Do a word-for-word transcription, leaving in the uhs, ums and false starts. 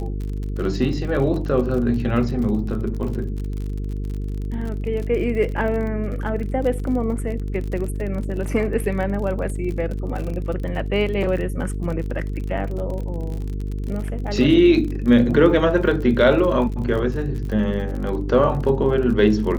Pero sí, sí me gusta, o sea, en general sí me gusta el deporte. Ah, ok, ok. Y de, um, ahorita ves como, no sé, que te guste, no sé, los fines de semana o algo así, ver como algún deporte en la tele, o eres más como de practicarlo, o no sé, algo. Sí, me, creo que más de practicarlo, aunque a veces este, me gustaba un poco ver el béisbol.